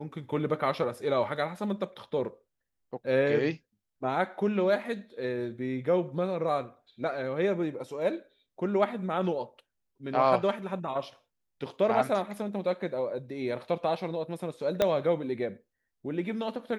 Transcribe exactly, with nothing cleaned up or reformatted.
ممكن كل باك عشر اسئله او حاجه على حسب ما انت بتختار. آه، اوكي. معاك كل واحد آه، بيجاوب مثلا عن، لا آه، هي بيبقى سؤال كل واحد معاه نقط من لحد اه واحد لحد عشرة. تختار مثلا على فهمتك. حسب انت متاكد او قد ايه. انا اخترت عشر نقط مثلا السؤال ده وهجاوب الاجابه، واللي يجيب نقط اكتر